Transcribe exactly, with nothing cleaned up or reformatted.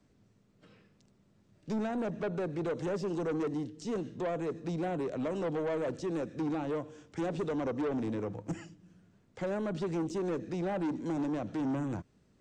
တီလာနဲ့ပတ်သက်ပြီးတော့ဘုရားရှင်ကိုယ်တော်မြတ်ကြီးကျင့်သွားတဲ့တီလာတွေအလောင်းတော်ဘဝကကျင့်တဲ့တီလာရောဘုရားဖြစ်တော်မှာတော့ပြောမနေနဲ့တော့ပေါ့ဘုရားမဖြစ်ခင်ကျင့်တဲ့တီလာတွေမှန်တယ်မြပင်မလား